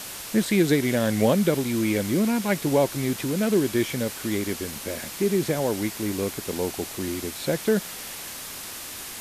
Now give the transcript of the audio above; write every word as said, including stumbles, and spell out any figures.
This is eighty-nine point one W E M U, and I'd like to welcome you to another edition of Creative Impact. It is our weekly look at the local creative sector.